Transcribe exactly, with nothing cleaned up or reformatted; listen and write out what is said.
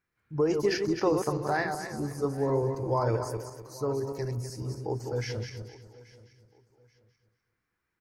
British people sometimes use the word whilst, so it can seem old-fashioned.